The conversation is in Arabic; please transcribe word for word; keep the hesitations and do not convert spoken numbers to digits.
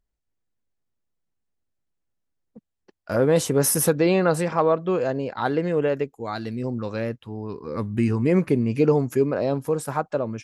آه، ماشي، بس صدقيني نصيحة برضو، يعني علمي ولادك وعلميهم لغات وربيهم، يمكن يجي لهم في يوم من الأيام فرصة حتى لو مش